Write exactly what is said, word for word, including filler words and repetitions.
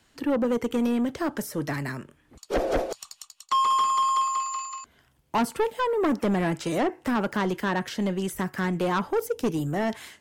ඔබ වෙත ගෙනීමට අප සූදානම්. ඔස්ට්‍රේලියානු මධ්‍යම රජය තාවකාලික ආරක්ෂණ වීසා කාණ්ඩය අහෝසි කිරීම